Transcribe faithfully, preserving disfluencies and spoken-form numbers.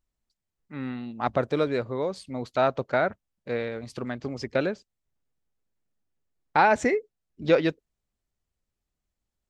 Mm, aparte de los videojuegos, me gustaba tocar eh, instrumentos musicales. Ah, sí. Yo, yo,